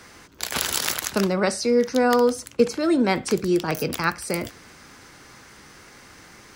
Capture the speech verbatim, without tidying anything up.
from the rest of your drills. It's really meant to be like an accent.